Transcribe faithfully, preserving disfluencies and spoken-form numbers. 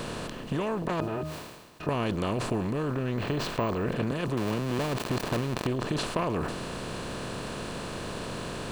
Your brother tried now for murdering his father, and everyone loved his having killed his father.